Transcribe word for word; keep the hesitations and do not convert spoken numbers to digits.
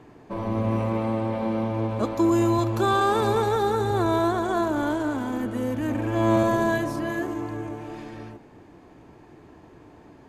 اقوي وقادر الرازق